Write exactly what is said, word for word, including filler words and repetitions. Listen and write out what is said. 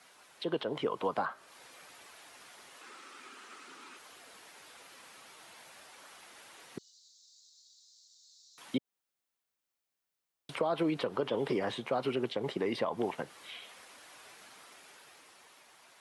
这个整体有多大？抓住一整个整体，还是抓住这个整体的一小部分？